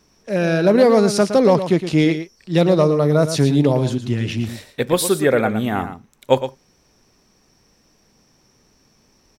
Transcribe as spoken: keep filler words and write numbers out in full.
Eh, la prima cosa che salta all'occhio è che gli hanno dato una gradazione di nove su dieci. E posso dire la mia? Ho